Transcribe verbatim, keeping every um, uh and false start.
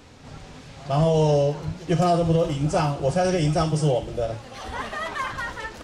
然后又看到这么多营帐，我猜这个营帐不是我们的。